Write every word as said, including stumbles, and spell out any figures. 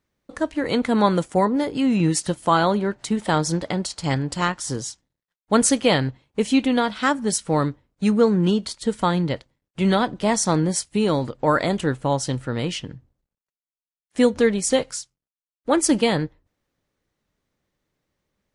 Look up your income on the form that you used to file your two thousand ten taxes. Once again, if you do not have this form, you will need to find it. Do not guess on this field or enter false information. Field thirty-six. Once again,